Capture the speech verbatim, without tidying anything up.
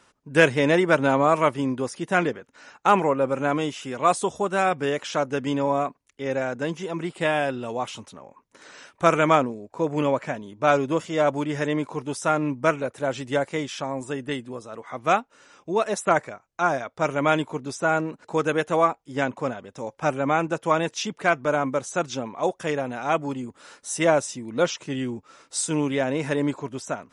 دەرهێنەری بەرنامە ڕەڤین دۆسکیتان لێبێت. ئەمڕۆ لە بەرنامەیەکی ڕاستەوخۆدا بە یەک شاد دەبینەوە ئێرە دەنگی ئەمریکا لە واشنگتنەوە. پەرلەمان و کۆبوونەوەکانی بارودۆخی ئابووری هەرێمی کوردستان بەر لە تراژیدیاکەی شانزەی دەی دوو هەزار و سەڤد و ئێستاکە ئایا پەرلەمانی کوردستان کۆ دەبێتەوە یان کۆ نابێتەوە؟ پەرلەمان دەتوانێت چی بکات بەرامبەر سەرجەم ئەو قەیرانە ئابووری و سیاسی و لەشکری و سنووریانەی هەرێمی کوردستان؟